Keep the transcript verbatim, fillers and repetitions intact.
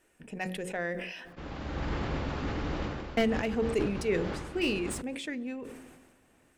connect with her. And I hope that you do. Please make sure you